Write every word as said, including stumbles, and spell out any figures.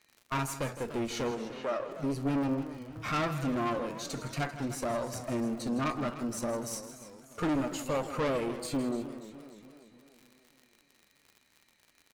aspect that they show in the show. These women have the knowledge to protect themselves and to not let themselves pretty much fall prey to